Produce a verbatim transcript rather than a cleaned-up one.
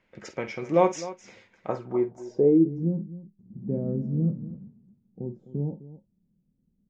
expansion slots. As with Sage, there's also